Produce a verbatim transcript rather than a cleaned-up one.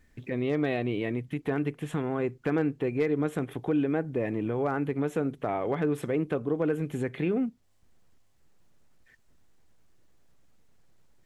كان ياما يعني يعني انت عندك تسع مواد، تمن تجارب مثلا في كل مادة، يعني اللي هو عندك مثلا بتاع واحد وسبعين تجربة لازم تذاكريهم.